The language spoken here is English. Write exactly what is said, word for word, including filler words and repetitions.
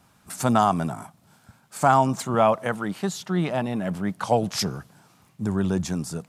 phenomena found throughout every history and in every culture, the religions that